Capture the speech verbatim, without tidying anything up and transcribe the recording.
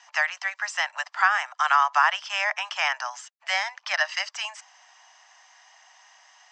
thirty-three percent with Prime on all body care and candles. Then get a fifteen